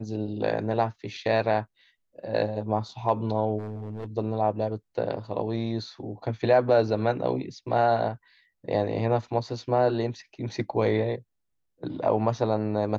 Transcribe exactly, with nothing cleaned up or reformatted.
ننزل نلعب في الشارع آه، مع صحابنا، ونفضل نلعب لعبة آه، خلاويص. وكان في لعبة زمان قوي اسمها، يعني هنا في مصر اسمها اللي يمسك يمسك وياه، أو مثلا ما